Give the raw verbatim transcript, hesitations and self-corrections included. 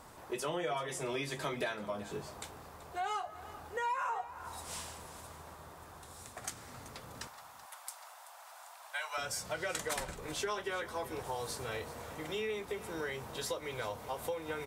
It's only August and the leaves are coming down in bunches. No! No! Hey Wes, I've got to go. I'm sure I'll get a call from the halls tonight. If you need anything from Marie, just let me know. I'll phone young